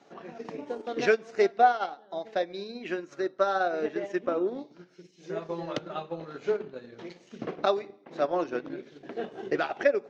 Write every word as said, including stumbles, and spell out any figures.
Je ne serai pas en famille, je ne serai pas, euh, je ne sais pas où. C'est avant, avant le jeûne d'ailleurs. Ah oui, c'est avant le jeûne. Et bien après le